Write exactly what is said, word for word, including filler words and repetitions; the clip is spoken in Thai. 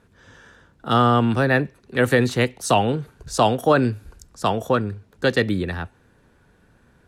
เพราะฉะนั้น reference check สอง สองคนสองคนก็จะดีนะครับ